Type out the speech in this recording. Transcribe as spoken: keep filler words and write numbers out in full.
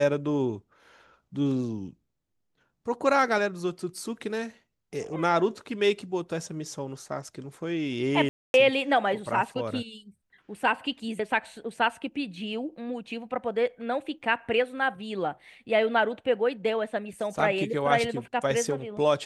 Era do, do... Procurar a galera dos Otsutsuki, né? É, o Naruto que meio que botou essa missão no Sasuke, não foi ele. Ele, não, mas o Sasuke que o Sasuke quis, o Sasuke pediu um motivo pra poder não ficar preso na vila. E aí o Naruto pegou e deu essa missão pra ele, pra ele não ficar preso na vila. Sabe o que eu acho que vai ser um plot